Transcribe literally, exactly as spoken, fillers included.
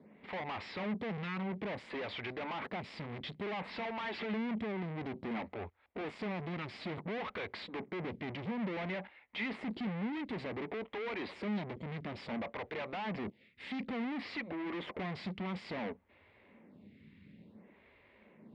Formação tornaram o processo de demarcação e titulação mais limpo ao longo do tempo. O senador Assir Gurkacs, do P D P de Rondônia, disse que muitos agricultores, sem a documentação da propriedade, ficam inseguros com a situação.